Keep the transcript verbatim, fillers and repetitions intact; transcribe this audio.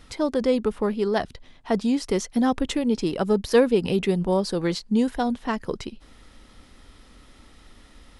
till the day before he left, had used this an opportunity of observing Adrian Borlsover's newfound faculty.